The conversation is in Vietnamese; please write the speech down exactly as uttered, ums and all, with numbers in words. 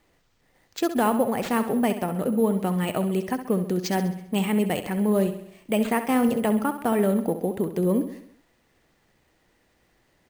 Trước đó, Bộ Ngoại giao cũng bày tỏ nỗi buồn vào ngày ông Lý Khắc Cường từ trần ngày hai mươi bảy tháng mười, đánh giá cao những đóng góp to lớn của cố Thủ tướng